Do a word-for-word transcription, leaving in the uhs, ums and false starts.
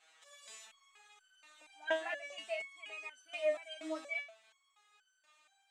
মশলা থেকে তেল ছেড়ে গেছে, এবার এর মধ্যে